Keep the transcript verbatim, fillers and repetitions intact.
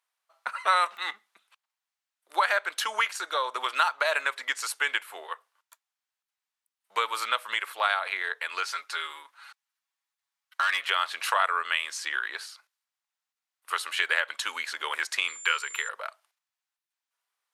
Um, what happened two weeks ago that was not bad enough to get suspended for, but was enough for me to fly out here and listen to Ernie Johnson try to remain serious for some shit that happened two weeks ago and his team doesn't care about.